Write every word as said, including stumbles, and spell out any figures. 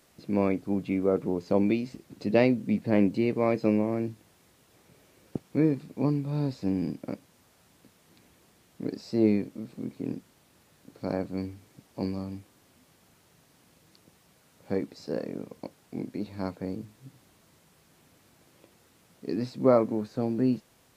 It's Michael G. World War Zombies. Today we'll be playing Dear Buys Online with one person. Let's see if we can play with them online. Hope so. We'll be happy. This is World War Zombies.